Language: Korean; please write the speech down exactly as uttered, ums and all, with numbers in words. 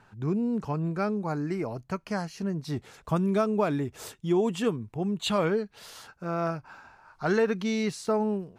눈 건강관리 어떻게 하시는지, 건강관리 요즘 봄철 어, 알레르기성